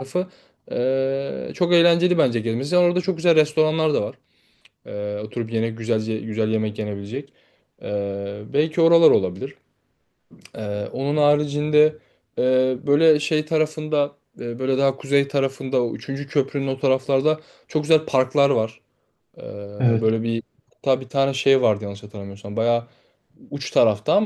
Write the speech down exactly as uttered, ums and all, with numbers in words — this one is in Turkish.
tarafı, eee, çok eğlenceli bence gezmesi. Orada çok güzel restoranlar da var. Eee, oturup yine güzelce güzel yemek yenebilecek. Eee, belki oralar olabilir. Eee, onun haricinde, eee, böyle şey tarafında, eee, böyle daha kuzey tarafında o üçüncü köprünün o taraflarda çok güzel parklar var. Eee, Evet. böyle bir hatta bir tane şey vardı yanlış hatırlamıyorsam. Bayağı uç tarafta